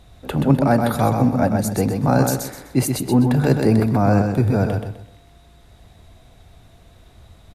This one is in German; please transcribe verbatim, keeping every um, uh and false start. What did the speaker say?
und Eintragung eines Denkmals ist die untere Denkmalbehörde.